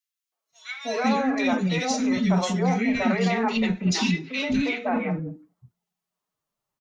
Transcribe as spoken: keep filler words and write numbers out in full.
Jugaba de delantero y desarrolló su carrera en Principito Italia.